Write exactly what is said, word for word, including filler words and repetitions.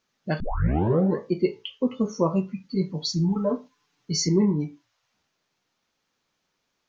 La région était autrefois réputée pour ses moulins et ses meuniers.